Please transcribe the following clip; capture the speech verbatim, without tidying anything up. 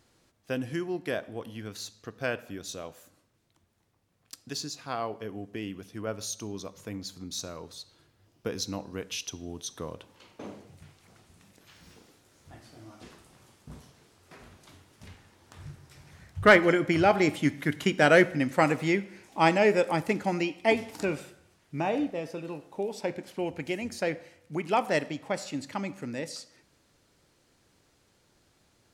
then who will get what you have prepared for yourself? This is how it will be with whoever stores up things for themselves, but is not rich towards God. Thanks very much. Great. Well, it would be lovely if you could keep that open in front of you. I know that I think on the eighth of May, there's a little course, Hope Explored beginning, so we'd love there to be questions coming from this.